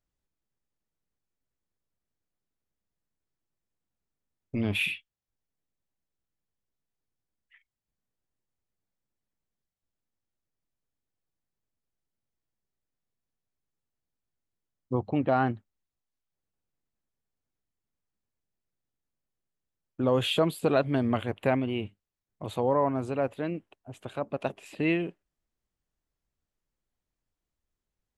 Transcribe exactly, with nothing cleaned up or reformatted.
ماشي. بكون جعان. لو الشمس طلعت من المغرب تعمل ايه؟ اصورها وانزلها ترند، استخبى تحت السرير.